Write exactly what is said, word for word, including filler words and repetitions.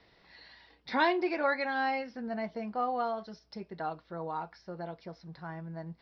trying to get organized, and then I think, oh, well, I'll just take the dog for a walk, so that'll kill some time. And then